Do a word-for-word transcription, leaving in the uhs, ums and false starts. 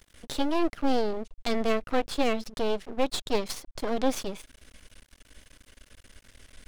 king and queen and their courtiers gave rich gifts to Odysseus.